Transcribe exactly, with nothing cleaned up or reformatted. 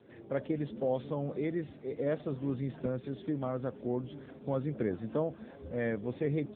para que eles possam, eles, essas duas instâncias, firmar os acordos com as empresas. Então, é, você